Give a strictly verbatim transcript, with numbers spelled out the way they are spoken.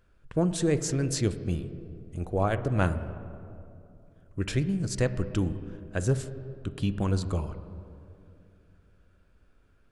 "What wants your excellency of me?" inquired the man, retreating a step or two as if to keep on his guard.